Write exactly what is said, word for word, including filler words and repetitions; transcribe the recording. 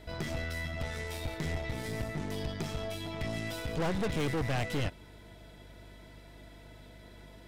Plug the cable back in.